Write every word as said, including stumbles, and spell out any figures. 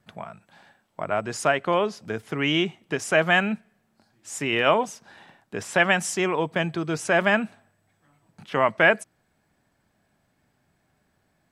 one. What are the cycles? The three, the seven seals. The seventh seal open to the seven trumpets.